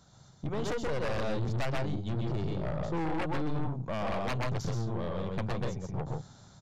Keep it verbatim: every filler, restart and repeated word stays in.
You mentioned that uh, you studied in U K. Uh, so what do you uh, want to pursue uh, when you come back to Singapore?